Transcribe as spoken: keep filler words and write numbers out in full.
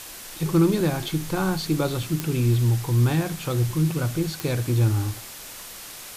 L'economia della città si basa sul turismo, commercio, agricoltura, pesca e artigianato.